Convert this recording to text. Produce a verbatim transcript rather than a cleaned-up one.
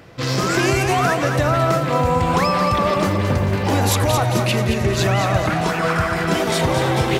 With a squad, you can do the job.